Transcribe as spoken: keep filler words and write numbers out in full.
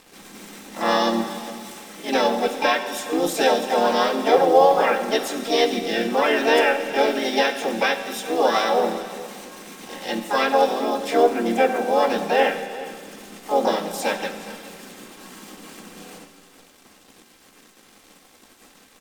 Um, you know, with back to school sales going on, go to Walmart and get some candy, dude. While you're there, go to the actual back to school aisle and find all the little children you've ever wanted there. Hold on a second.